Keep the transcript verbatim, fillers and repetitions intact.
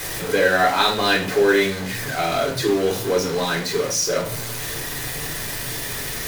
their online porting uh, tool wasn't lying to us. So